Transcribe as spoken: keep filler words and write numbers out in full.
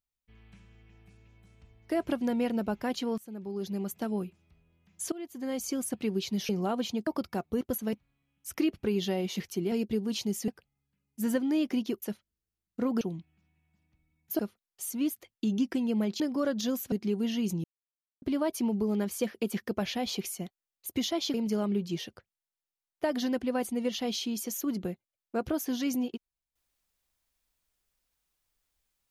Кэб равномерно покачивался на булыжной мостовой. С улицы доносился привычный шум лавочник, токот копыт по своей, скрип проезжающих телег и привычный свек, зазывные крики утцев, ругань, шум. Цоков, свист и гиканье мальчишек. Город жил светливой жизнью. Плевать ему было на всех этих копошащихся, спешащих им делам людишек. Также наплевать на вершащиеся судьбы, вопросы жизни и